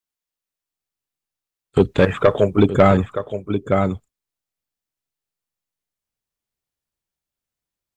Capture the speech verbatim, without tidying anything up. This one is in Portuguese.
Até ficar complicado, ficar complicado.